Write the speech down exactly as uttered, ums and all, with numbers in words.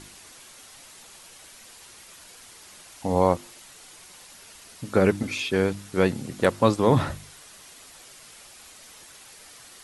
Oha, garipmiş ya. Ben yapmazdım ama.